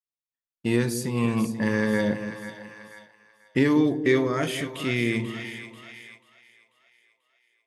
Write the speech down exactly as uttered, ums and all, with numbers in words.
E assim, eh, eu eu acho que